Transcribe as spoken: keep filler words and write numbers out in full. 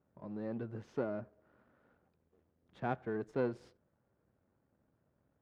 on the end of this uh, chapter. It says,